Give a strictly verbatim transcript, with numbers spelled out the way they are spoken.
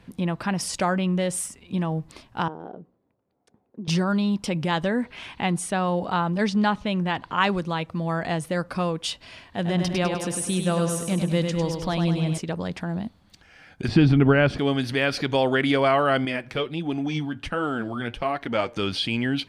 you know, kind of starting this, you know, uh, journey together. And so um, there's nothing that I would like more as their coach uh, than to be able to see those individuals playing in the N C double A tournament. This is the Nebraska Women's Basketball Radio Hour. I'm Matt Coatney. When we return, we're going to talk about those seniors